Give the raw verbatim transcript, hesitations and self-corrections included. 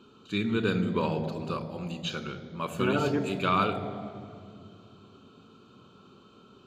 Stehen wir denn überhaupt unter Omnichannel? Mal völlig ja, egal.